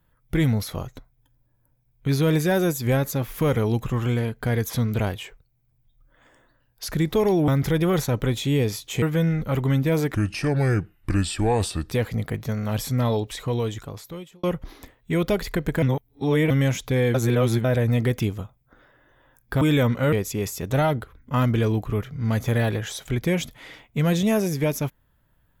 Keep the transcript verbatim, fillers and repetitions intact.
Primul sfat. Vizualizează-ți viața fără lucrurile care îți sunt dragi. Scriitorul într-adevăr să apreciezi ce Irvin argumentează că cea mai prețioasă tehnică din arsenalul psihologic al stoicilor e o tactică pe care lui numește zeleozivarea negativă. Ca William Irvin este drag, ambele lucruri materiale și sufletești, imaginează-ți viața